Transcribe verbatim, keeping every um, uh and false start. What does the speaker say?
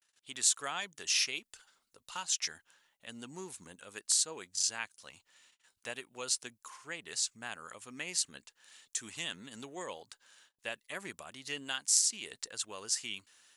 He described the shape, the posture, and the movement of it so exactly that it was the greatest matter of amazement to him in the world that everybody did not see it as well as he.